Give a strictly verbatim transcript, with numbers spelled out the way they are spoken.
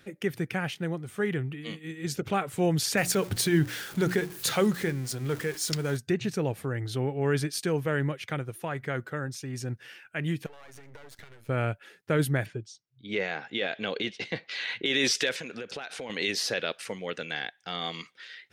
give the cash and they want the freedom. Is the platform set up to look at tokens and look at some of those digital offerings, or, or is it still very much kind of the FICO currencies and, and utilizing those kind of uh, those methods? Yeah, yeah, no, it it is definitely, the platform is set up for more than that. Um,